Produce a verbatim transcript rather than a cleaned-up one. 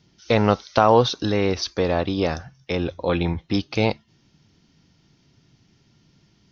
En octavos le esperaría el Olympique